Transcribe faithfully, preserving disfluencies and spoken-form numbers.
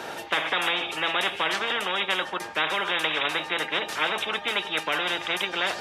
தட்டம்மை இந்த மாதிரி பல்வேறு நோய்களை குறித்து தகவல்கள் இன்னைக்கு வந்துகிட்டே இருக்கு. அதை குறித்து இன்னைக்கு பல்வேறு செய்திகளை